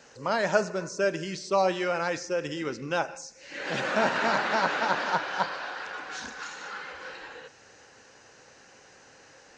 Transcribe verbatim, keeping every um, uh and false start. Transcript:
My husband said he saw you, and I said he was nuts.